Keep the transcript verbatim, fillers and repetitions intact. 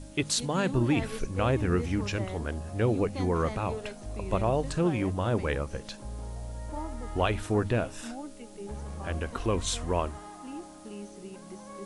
It's my belief neither of you gentlemen know what you are about, but I'll tell you my way of it. Life or death, and a close run.